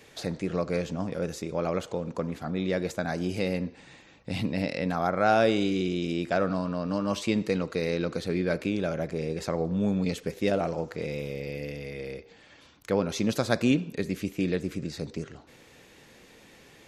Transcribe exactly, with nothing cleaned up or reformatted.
sentir lo que es, ¿no? Y a veces igual hablas con, con mi familia que están allí en, en, en Navarra y claro, no, no, no, no sienten lo que, lo que se vive aquí. La verdad que es algo muy, muy especial, algo que, que bueno, si no estás aquí es difícil, es difícil sentirlo.